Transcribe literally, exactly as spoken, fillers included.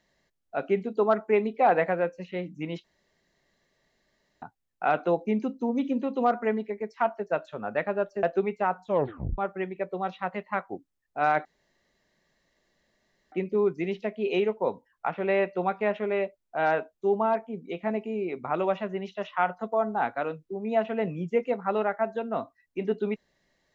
আ কিন্তু তোমার প্রেমিকা দেখা যাচ্ছে সেই জিনিস আ তো কিন্তু তুমি কিন্তু তোমার প্রেমিকাকে ছাড়তে চাচ্ছ না। দেখা যাচ্ছে তুমি চাচ্ছ তোমার প্রেমিকা তোমার সাথে থাকুক। আ কিন্তু জিনিসটা কি এইরকম? আসলে তোমাকে আসলে আ তোমার কি এখানে কি ভালোবাসা জিনিসটা স্বার্থপর না? কারণ তুমি আসলে নিজেকে ভালো রাখার জন্য কিন্তু তুমি